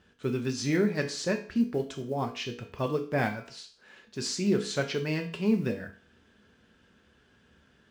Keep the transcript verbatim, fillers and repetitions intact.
For the vizier had set people to watch at the public baths, to see if such a man came there.